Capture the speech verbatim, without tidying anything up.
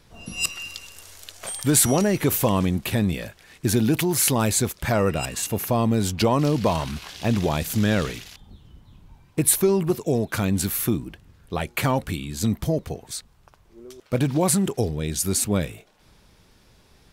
This one-acre farm in Kenya is a little slice of paradise for farmers John Obam and wife Mary. It's filled with all kinds of food, like cowpeas and pawpaws. But it wasn't always this way.